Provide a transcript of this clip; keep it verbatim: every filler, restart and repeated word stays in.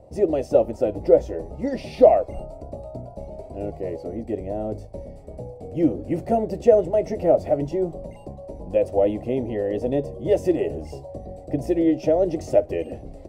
Concealed myself inside the dresser. You're sharp. Okay, so he's getting out. You, you've come to challenge my trick house, haven't you? That's why you came here, isn't it? Yes, it is. Consider your challenge accepted.